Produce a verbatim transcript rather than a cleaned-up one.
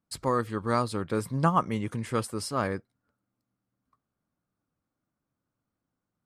support of your browser does not mean you can trust the site.